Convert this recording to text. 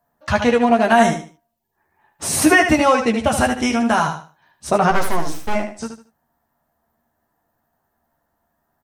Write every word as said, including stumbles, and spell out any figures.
欠けるものがない。すべてにおいて満たされているんだ。その話をしてずっと